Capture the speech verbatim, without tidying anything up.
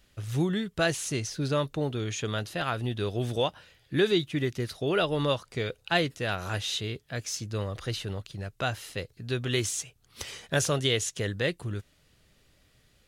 voulu passer sous un pont de chemin de fer avenue de Rouvroy. Le véhicule était trop haut, la remorque a été arrachée. Accident impressionnant qui n'a pas fait de blessés. Incendie à Esquelbecq où le